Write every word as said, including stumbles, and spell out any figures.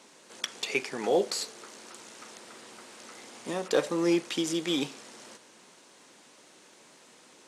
take your molds. Yeah, definitely P Z B.